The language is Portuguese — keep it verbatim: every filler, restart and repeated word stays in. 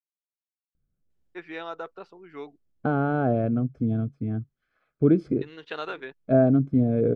Teve uma adaptação do jogo. Ah, é, não tinha, não tinha. Por isso E que. não tinha nada a ver. É, não tinha.